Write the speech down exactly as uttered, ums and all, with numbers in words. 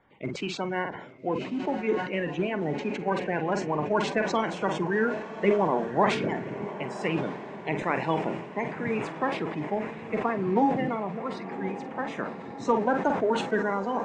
and teach them that. Or people get in a jam and they teach a horse bad lesson. When a horse steps on it and starts to rear, they want to rush in and save him and try to help him. That creates pressure, people. If I move in on a horse, it creates pressure. So let the horse figure out his own.